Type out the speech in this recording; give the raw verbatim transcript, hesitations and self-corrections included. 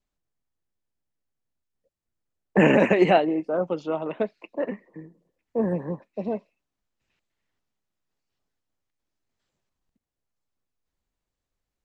يعني مش عارف اشرح لك.